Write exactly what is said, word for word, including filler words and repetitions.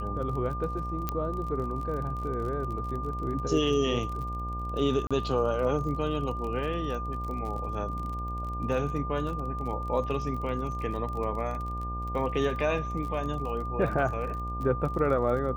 O sea, lo jugaste hace cinco años, pero nunca dejaste de verlo, siempre estuviste ahí. Sí, y de, de hecho, hace cinco años lo jugué y hace como, o sea, de hace cinco años, hace como otros cinco años que no lo jugaba. Como que yo cada cinco años lo voy jugando, ¿sabes? Ya estás programado en